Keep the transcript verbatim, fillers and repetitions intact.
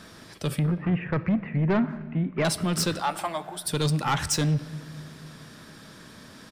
Da findet sich Rapid wieder, die erstmals seit Anfang August zweitausendachtzehn